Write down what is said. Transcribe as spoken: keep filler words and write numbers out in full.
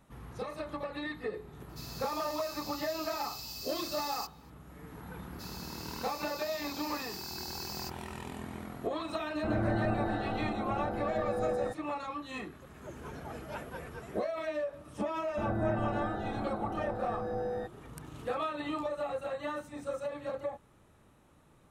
Sasa tubadilike. Kama huwezi kujenga, uza kabla bei nzuri. Uza, nenda kajenga kijijini, manake wewe sasa si mwanamji. Wewe swala la kuwa mwanamji limekutoka. Jamani, nyumba za za nyasi sasa hivi hata